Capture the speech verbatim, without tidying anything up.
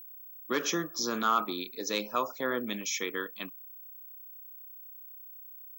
Richard Zanabi is a healthcare administrator and